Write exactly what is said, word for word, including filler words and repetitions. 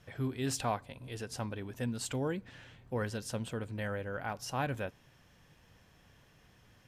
Who is talking? Is it somebody within the story, or is it some sort of narrator outside of that?